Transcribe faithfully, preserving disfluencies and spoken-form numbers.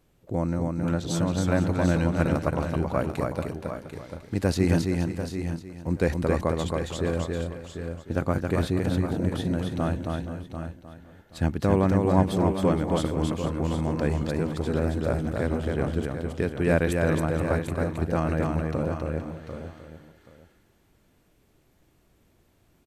kun on, on yleensä se on sen lentokoneen ympärillä tapahtuu kaikki, että, että, että mitä siihen, siihen, mitä siihen on tehtävä katsostuksia ja mitä kaikkea siihen siinä jotain. Sehän pitää olla niin absoluut toimivassa kunnossa, kun on monta ihmistä, jotka sillä lentää siinä kerran. Se on tietty järjestelmä ja kaikki pitää aina ilmoittaa.